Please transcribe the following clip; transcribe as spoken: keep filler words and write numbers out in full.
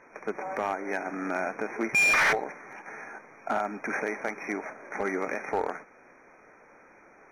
That's by um, uh, the Swiss Air Force um, to say thank you for your effort.